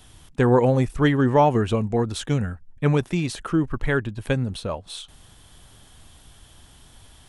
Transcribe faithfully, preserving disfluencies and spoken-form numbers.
There were only three revolvers on board the schooner, and with these the crew prepared to defend themselves.